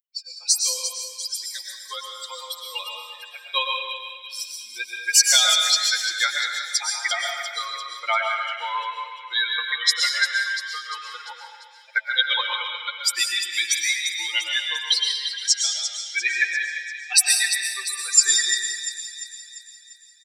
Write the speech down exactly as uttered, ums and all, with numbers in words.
a sto, se týkám kolem sto dolarů. A to dneska, když se děláme celý graf, to vypadá, že to je roky do strany, to je to a tak to nebylo. Tak stejně jsme stejný úrovně, jako musí být dneska byli věci. A stejně to jsme si